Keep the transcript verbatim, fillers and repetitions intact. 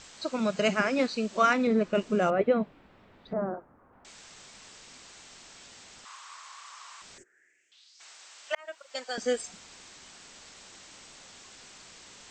Eso como tres años, cinco años le calculaba yo. O sea, claro, porque entonces